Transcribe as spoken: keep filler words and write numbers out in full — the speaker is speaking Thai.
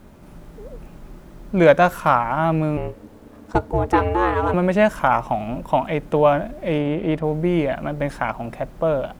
เหลือแต่ขามึงคือกูจำได้แล้วมันไม่ใช่ขาของของไอตัวไอไอโทบี้อ่ะมันเป็นขาของแคปเปอร์อ่ะ